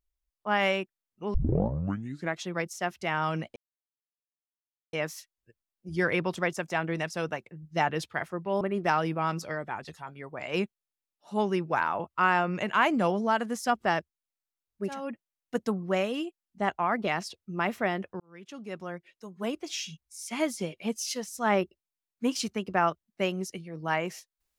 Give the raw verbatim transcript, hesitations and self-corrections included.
like when you could actually write stuff down. If you're able to write stuff down during the episode, like that is preferable. Many value bombs are about to come your way. Holy wow. Um, and I know a lot of the stuff that we told, but the way that our guest, my friend, Rachel Gibler, the way that she says it, it's just like, makes you think about things in your life